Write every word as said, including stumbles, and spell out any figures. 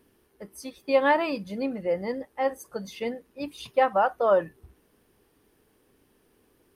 d tikti ara yeǧǧen imdanen ad sqedcen ifecka baṭel.